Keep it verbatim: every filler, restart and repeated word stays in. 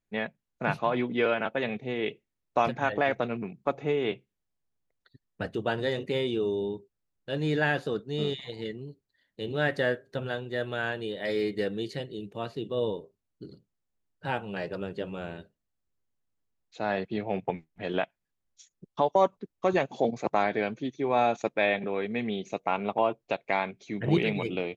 เนี่ยขนาดเขาอายุเยอะนะก็ยังเท่ตอนใช่ภาคแรกตอนหนุ่มๆก็เท่ปัจจุบันก็ยังเท่อยู่แล้วนี่ล่าสุดนี่อืมเห็นเห็นว่าจะกำลังจะมานี่ไอ The Mission Impossible ภาคใหม่กำลังจะมาใช่พี่หงผมเห็นแหละเขาก็ก็ยังคงสไตล์เดิมพี่ที่ว่าแสดงโดยไม่มีสตันท์แล้วก็จัดการคิวบูอันนี้เป็นเอกเองหมดเลย